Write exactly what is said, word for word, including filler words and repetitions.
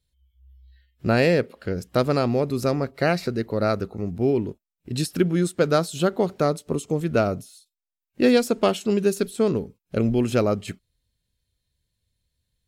Na época, estava na moda usar uma caixa decorada como bolo e distribuir os pedaços já cortados para os convidados. E aí essa parte não me decepcionou. Era um bolo gelado de